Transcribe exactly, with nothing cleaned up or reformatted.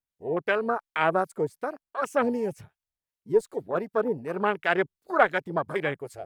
होटलमा आवाजको स्तर असहनीय छ, यसको वरिपरि निर्माण कार्य पुरा गतिमा भइरहेको छ।